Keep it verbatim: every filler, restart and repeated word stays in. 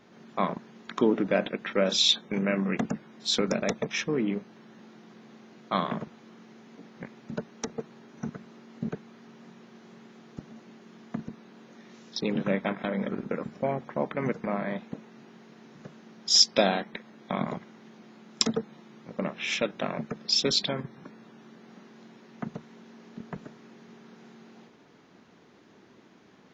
um, go to that address in memory so that I can show you. Uh, seems like I'm having a little bit of problem with my stack. Uh, I'm gonna shut down the system.